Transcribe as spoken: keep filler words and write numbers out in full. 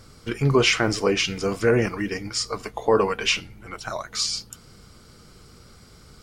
English translations of variant readings of the Quarto edition in italics.